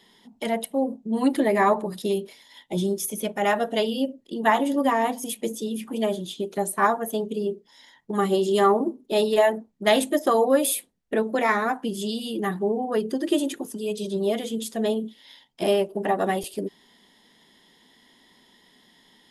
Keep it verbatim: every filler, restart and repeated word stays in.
Era, tipo, muito legal, porque a gente se separava para ir em vários lugares específicos, né? A gente traçava sempre uma região, e aí ia dez pessoas procurar, pedir na rua, e tudo que a gente conseguia de dinheiro, a gente também é, comprava mais